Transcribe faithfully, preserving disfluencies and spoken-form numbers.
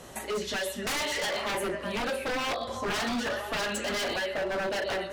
is just mesh. It has a beautiful plunge front in it with a little bit of